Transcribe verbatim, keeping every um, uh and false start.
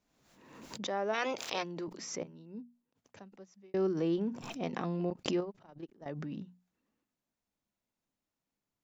Jalan Endut Senin, Compassvale Link and Ang Mo Kio Public Library.